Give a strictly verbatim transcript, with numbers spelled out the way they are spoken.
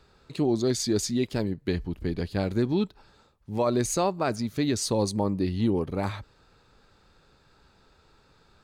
که اوضاع سیاسی یک کمی بهبود پیدا کرده بود، والسا وظیفه سازماندهی و رهبری